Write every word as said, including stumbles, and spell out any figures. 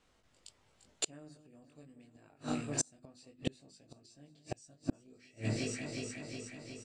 quinze rue Antoine Ménard, cinquante-sept deux cent cinquante-cinq à Sainte-Marie-aux-Chênes.